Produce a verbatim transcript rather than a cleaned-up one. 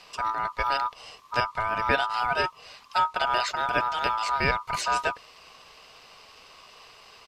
Simplement de primera lliure, el primer somriure més bé procés de